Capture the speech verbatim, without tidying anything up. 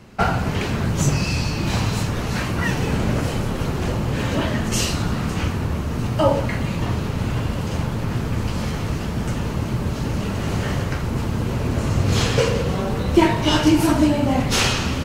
Oh. Yeah, God did something in there.